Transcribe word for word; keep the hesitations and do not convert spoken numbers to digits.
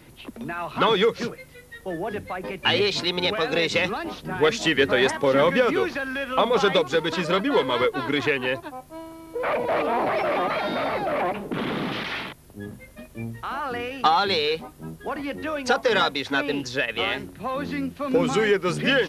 No już. A jeśli mnie pogryzie? Właściwie to jest pora obiadu. A może dobrze by ci zrobiło małe ugryzienie? Oli, co ty robisz na tym drzewie? Pozuję do zdjęcia.